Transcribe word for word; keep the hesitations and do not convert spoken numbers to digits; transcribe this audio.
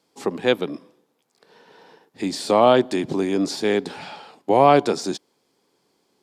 from heaven. He sighed deeply and said, "Why does this